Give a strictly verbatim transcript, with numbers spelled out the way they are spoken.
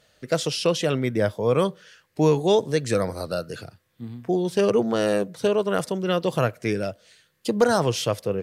ειδικά στο social media χώρο, που εγώ δεν ξέρω αν θα τα άντεχα. Mm-hmm. Που θεωρούμε, θεωρώ τον εαυτό μου δυνατό χαρακτήρα. Και μπράβο σε αυτό, ρε